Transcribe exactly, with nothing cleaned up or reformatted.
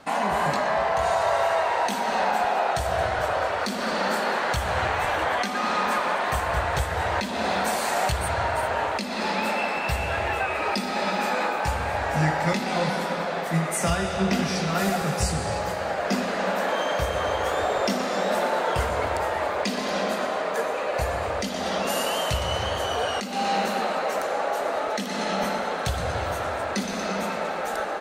Ihr könnt auch in Zeitlupe schreien dazu.